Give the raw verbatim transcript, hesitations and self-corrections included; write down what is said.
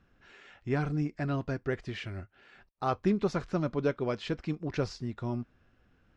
jarný en el pé Practitioner. A týmto sa chceme poďakovať všetkým účastníkom